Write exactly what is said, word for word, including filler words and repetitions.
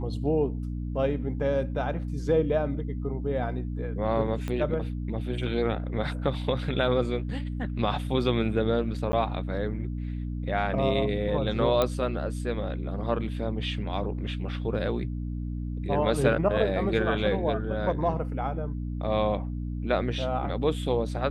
مظبوط. طيب انت انت عرفت ازاي اللي هي امريكا الجنوبيه يعني؟ ما كنت ما في ما بتتابع؟ في- ما فيش غيرها ما هو الامازون محفوظه من زمان بصراحه، فاهمني؟ يعني اه لان هو مظبوط. اصلا قسمها الانهار اللي فيها مش معروف، مش مشهوره قوي، غير اه مثلا نهر آه، الامازون غير عشان هو غير اكبر نهر في العالم. اه لا مش، آه، بص هو ساعات